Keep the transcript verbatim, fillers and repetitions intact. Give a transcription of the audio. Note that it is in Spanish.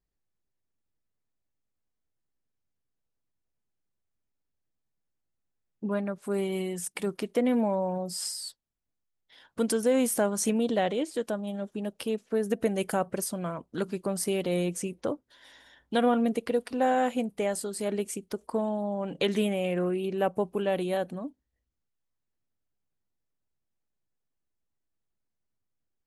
Bueno, pues creo que tenemos puntos de vista similares. Yo también opino que pues depende de cada persona lo que considere éxito. Normalmente creo que la gente asocia el éxito con el dinero y la popularidad, ¿no?